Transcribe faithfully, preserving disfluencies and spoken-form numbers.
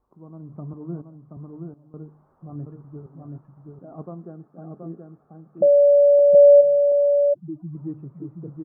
kullanan insanlar oluyor. Kullanan insanlar oluyor. Onları zannedip gidiyoruz. Zannedip gidiyoruz. Yani adam gelmiş, yani adam gelmiş sanki bir video çekiyor.